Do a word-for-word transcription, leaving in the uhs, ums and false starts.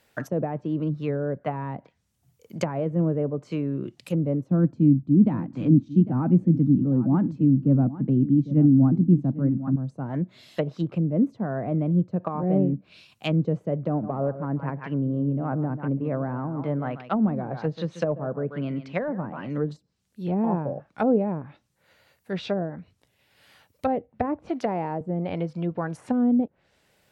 so bad to even hear that Diazin was able to convince her to do that. And she obviously didn't really want to give up the baby. She didn't want to be separated from her son, but he convinced her. And then he took off right. and, and just said, don't bother contacting me. You know, I'm not going to be around. And like, oh my gosh, it's just so heartbreaking and terrifying. We're just yeah. awful. Oh yeah, for sure. But back to Diazin and his newborn son.